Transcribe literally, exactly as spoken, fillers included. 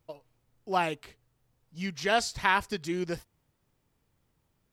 like, you just have to do the